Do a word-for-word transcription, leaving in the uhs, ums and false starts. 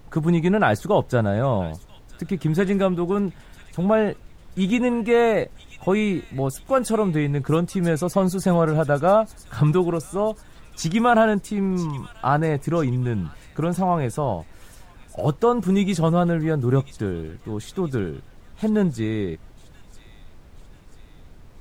그 분위기는 알 수가 없잖아요. 특히 김세진 감독은 정말 이기는 게 거의 뭐 습관처럼 돼 있는 그런 팀에서 선수 생활을 하다가 감독으로서 지기만 하는 팀 안에 들어있는 그런 상황에서 어떤 분위기 전환을 위한 노력들 또 시도들 했는지